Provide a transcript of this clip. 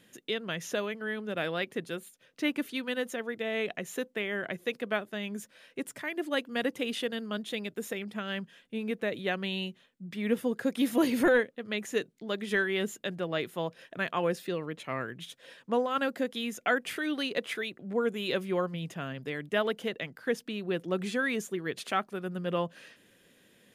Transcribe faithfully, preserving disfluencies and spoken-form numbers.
In my sewing room that I like to just take a few minutes every day. I sit there, I think about things. It's kind of like meditation and munching at the same time. You can get that yummy, beautiful cookie flavor. It makes it luxurious and delightful, and I always feel recharged. Milano cookies are truly a treat worthy of your me time. They are delicate and crispy with luxuriously rich chocolate in the middle.